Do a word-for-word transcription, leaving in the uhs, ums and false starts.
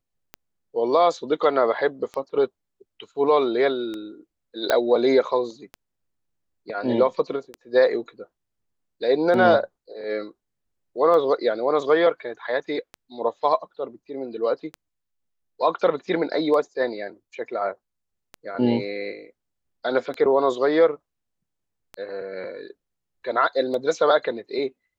والله يا صديقي، انا بحب فتره الطفوله اللي هي ال- الاوليه خالص دي. يعني اللي هو امم. فتره ابتدائي وكده. لان انا امم. آم، وانا صغير يعني وانا صغير كانت حياتي مرفهه اكتر بكتير من دلوقتي، واكتر بكتير من اي وقت تاني يعني بشكل عام. يعني امم. انا فاكر وانا صغير، آه، كان ع- المدرسه بقى كانت ايه؟